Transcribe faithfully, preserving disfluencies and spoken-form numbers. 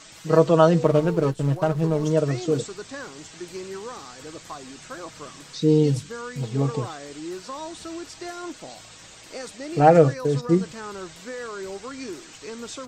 roto nada importante, pero se me están haciendo mierda el suelo. Sí, los bloques. Claro, pues sí.